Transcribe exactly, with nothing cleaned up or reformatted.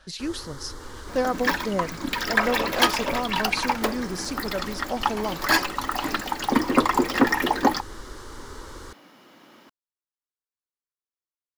is useless. They are both dead, and no one else upon Barsoom knew the secret of these awful locks.